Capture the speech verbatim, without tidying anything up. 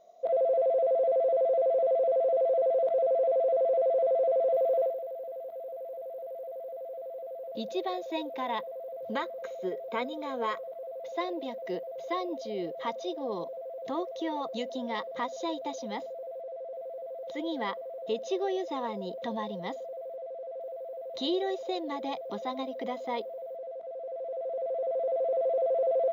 いちばん線からマックス谷川さんびゃくさんじゅうはちごう東京行きが発車いたします。次は越後湯沢に停まります。黄色い線までお下がりください。